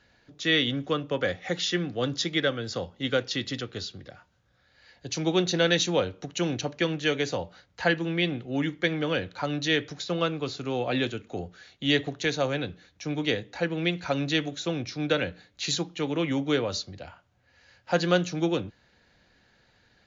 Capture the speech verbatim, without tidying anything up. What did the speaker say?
국제인권법의 핵심 원칙이라면서 이같이 지적했습니다. 중국은 지난해 시월 북중 접경지역에서 탈북민 오륙백 명을 강제 북송한 것으로 알려졌고 이에 국제사회는 중국의 탈북민 강제 북송 중단을 지속적으로 요구해왔습니다. 하지만 중국은